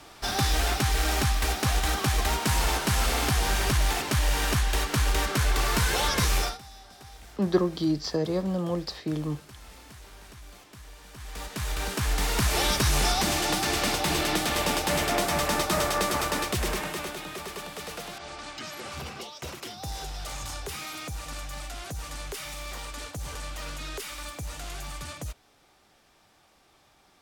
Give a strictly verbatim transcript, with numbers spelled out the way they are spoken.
Другие царевны мультфильм.